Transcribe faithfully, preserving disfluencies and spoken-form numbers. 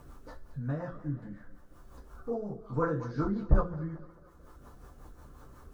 Mère Ubu. Oh, voilà du joli Père Ubu.